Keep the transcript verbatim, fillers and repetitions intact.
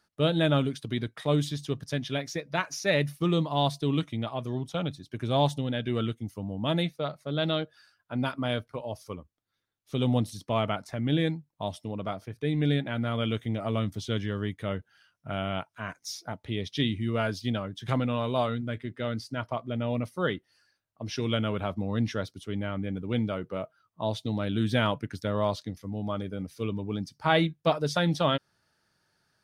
Bernd Leno looks to be the closest to a potential exit. That said, Fulham are still looking at other alternatives because Arsenal and Edu are looking for more money for, for Leno, and that may have put off Fulham. Fulham wanted to buy about ten million, Arsenal want about fifteen million, and now they're looking at a loan for Sergio Rico uh, at, at P S G, who has, you know, to come in on a loan, they could go and snap up Leno on a free. I'm sure Leno would have more interest between now and the end of the window, but Arsenal may lose out because they're asking for more money than Fulham are willing to pay. But at the same time,